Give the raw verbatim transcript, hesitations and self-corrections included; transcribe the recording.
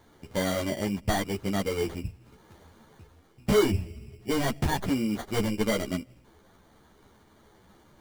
So inside is another reason. Two, you have patterns-driven development.